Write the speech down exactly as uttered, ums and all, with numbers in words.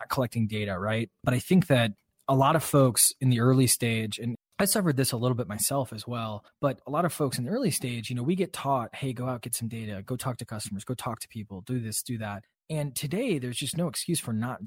collecting data, right? But I think that a lot of folks in the early stage, and I suffered this a little bit myself as well, but a lot of folks in the early stage, you know, we get taught, hey, go out, get some data, go talk to customers, go talk to people, do this, do that. And today there's just no excuse for not